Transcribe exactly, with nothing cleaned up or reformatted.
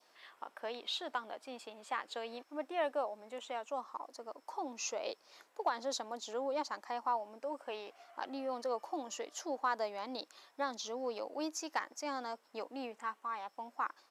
啊，可以适当的进行一下遮阴。那么第二个，我们就是要做好这个控水，不管是什么植物要想开花，我们都可以啊利用这个控水促花的原理，让植物有危机感，这样呢有利于它发芽分化。